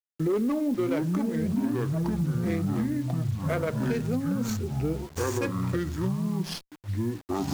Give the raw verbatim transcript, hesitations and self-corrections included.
Le nom de la commune est dû à la présence de sept